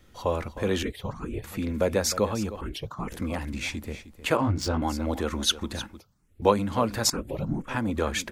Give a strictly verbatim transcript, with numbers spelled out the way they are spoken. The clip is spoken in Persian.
خار پروژکتورهای فیلم و دستگاه‌های پانچ کارت می‌اندیشیده که آن زمان مد روز بودند. با این حال تصور مبهمی داشت